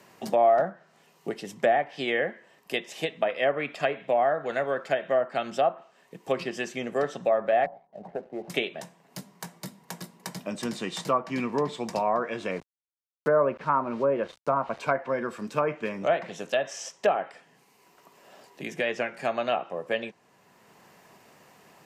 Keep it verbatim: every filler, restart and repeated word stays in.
bar, which is back here, gets hit by every tight bar. Whenever a tight bar comes up, it pushes this universal bar back and trips the escapement. And since a stuck universal bar is a fairly common way to stop a typewriter from typing. Right, because if that's stuck, these guys aren't coming up, or if any